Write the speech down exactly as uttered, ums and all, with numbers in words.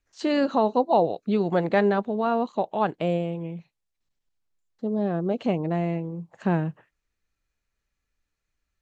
ชื่อเขาก็บอกอยู่เหมือนกันนะเพราะว่าว่าเขาอ่อนแอไงใช่ไหมไม่แข็งแรงค่ะ